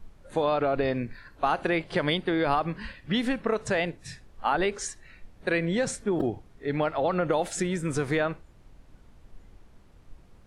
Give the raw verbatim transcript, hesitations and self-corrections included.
vor den Patrick am Interview haben. Wie viel Prozent, Alex, trainierst du immer On- und Off-Season, sofern